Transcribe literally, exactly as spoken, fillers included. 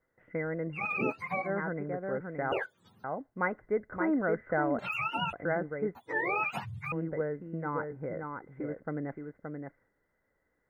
Sharon and Heather, her name is Rochelle. Mike did claim Mike Rochelle did claim and he, his, he was not his. Not she was from an she was from an